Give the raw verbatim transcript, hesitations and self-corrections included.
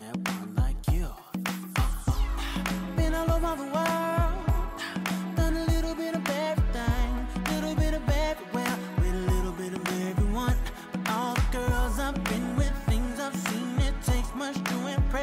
One like you. Uh, been all over the world, done a little bit of everything, little bit of everywhere, with a little bit of everyone. But all the girls I've been with, things I've seen, it takes much to impress.